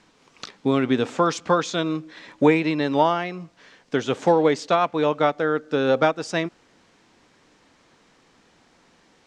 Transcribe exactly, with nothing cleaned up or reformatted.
We want to be the first person waiting in line. There's a four-way stop. We all got there at the, about the same